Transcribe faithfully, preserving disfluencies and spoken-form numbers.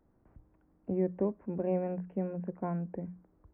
ютуб бременские музыканты